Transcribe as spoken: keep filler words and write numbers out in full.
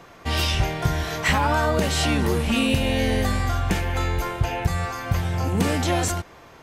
How I wish you were here. We're just